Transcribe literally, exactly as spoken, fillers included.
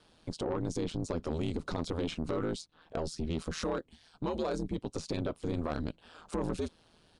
Thanks to organizations like the League of Conservation Voters, L C V for short, mobilizing people to stand up for the environment. For over fifty